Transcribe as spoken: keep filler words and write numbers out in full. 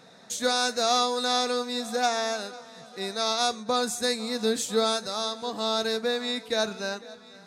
شهدا اونا رو میزد، اینا هم با سید الشهدا محاربه میکردن.